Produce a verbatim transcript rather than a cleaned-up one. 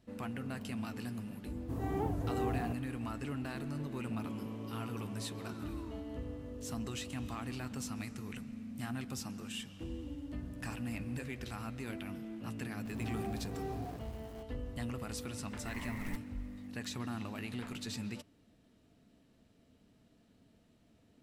പണ്ടുണ്ടാക്കിയ മതിലങ്ങ് മൂടി. അതോടെ അങ്ങനെ ഒരു മതിലുണ്ടായിരുന്നെന്ന് പോലും മറന്ന് ആളുകൾ ഒന്നിച്ചു കൂടാൻ തുടങ്ങി. സന്തോഷിക്കാൻ പാടില്ലാത്ത സമയത്ത് പോലും ഞാനല്പം സന്തോഷിച്ചു. കാരണം എൻ്റെ വീട്ടിൽ ആദ്യമായിട്ടാണ് അത്രയും അതിഥികൾ ഒരുമിച്ചെത്തുന്നത്. ഞങ്ങൾ പരസ്പരം സംസാരിക്കാൻ തുടങ്ങി. രക്ഷപ്പെടാനുള്ള വഴികളെക്കുറിച്ച് ചിന്തിക്കും.